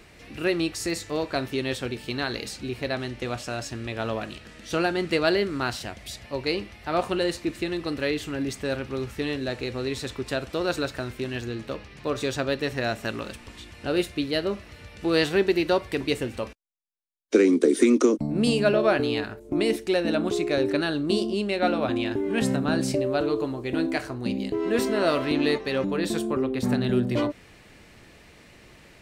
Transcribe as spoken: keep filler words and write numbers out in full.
remixes o canciones originales ligeramente basadas en Megalovania. Solamente valen mashups, ¿ok? Abajo en la descripción encontraréis una lista de reproducción en la que podréis escuchar todas las canciones del top, por si os apetece hacerlo después. ¿Lo habéis pillado? Pues repetid top, que empiece el top. treinta y cinco. Megalovania, mezcla de la música del canal Mi y Megalovania. No está mal, sin embargo, como que no encaja muy bien. No es nada horrible, pero por eso es por lo que está en el último.